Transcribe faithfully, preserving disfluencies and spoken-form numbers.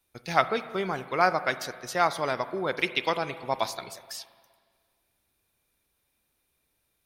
teha kõikvõimaliku laevakaitsjate seas oleva kuue Briti kodaniku vabastamiseks.